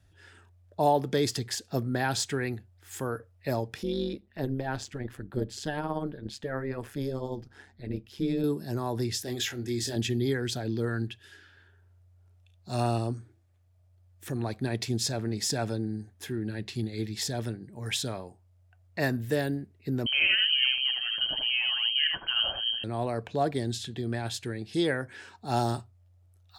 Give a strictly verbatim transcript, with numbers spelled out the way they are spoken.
all the basics of mastering for L P and mastering for good sound and stereo field and E Q and all these things from these engineers I learned um, from like nineteen seventy-seven through nineteen eighty-seven or so. And then in the and all our plugins to do mastering here, uh,